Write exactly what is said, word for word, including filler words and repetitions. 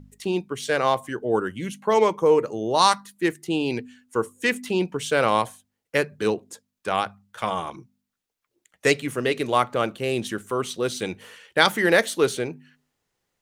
fifteen percent off your order. Use promo code locked fifteen for fifteen percent off at built dot com. Thank you for making Locked On Canes your first listen. Now for your next listen,